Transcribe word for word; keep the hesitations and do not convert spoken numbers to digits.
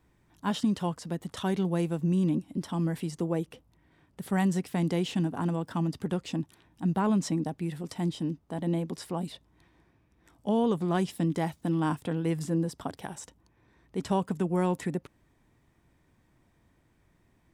Aisling talks about the tidal wave of meaning in Tom Murphy's The Wake, the forensic foundation of Annabelle Commons' production, and balancing that beautiful tension that enables flight. All of life and death and laughter lives in this podcast. They talk of the world through the